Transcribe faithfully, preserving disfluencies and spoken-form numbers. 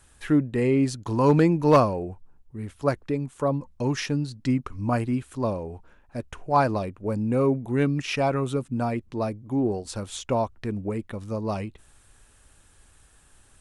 through day's gloaming glow, reflecting from ocean's deep mighty flow, at twilight when no grim shadows of night like ghouls have stalked in wake of the light.